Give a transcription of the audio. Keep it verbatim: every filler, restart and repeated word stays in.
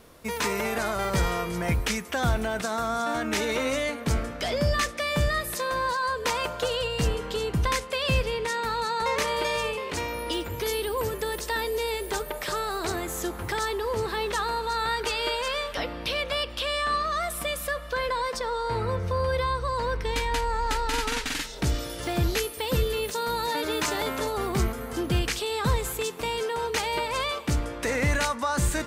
तेरा मैं किता नादाने कल्ला कल्ला सा मैं की कीता तेरे नाल इक रूह दो तन दुखा सुखा नू हटावांगे कट्ठे देखे आस सुपना जो पूरा हो गया पहली पहली बार जदों देखे आसी तेनू मैं तेरा बस